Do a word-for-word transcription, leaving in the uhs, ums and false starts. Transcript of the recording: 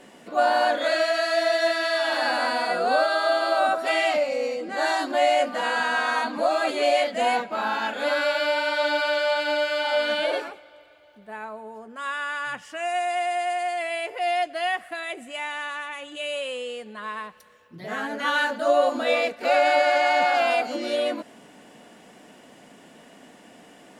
Да у наших да хозяина, да надумай к ним.